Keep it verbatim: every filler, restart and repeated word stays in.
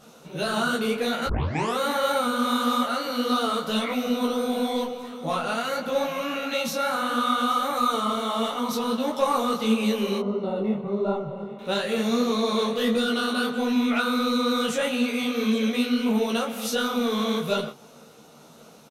ذلك ألا تعولوا وآتوا النساء صدقاتهن نحلة فإن طبن لكم عن شيء منه نفسا